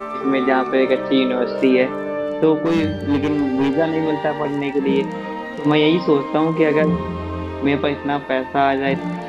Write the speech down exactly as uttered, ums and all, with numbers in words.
में जहाँ पे एक अच्छी यूनिवर्सिटी है, तो कोई लेकिन वीज़ा नहीं मिलता पढ़ने के लिए। तो मैं यही सोचता हूँ कि अगर मेरे पास इतना पैसा आ जाए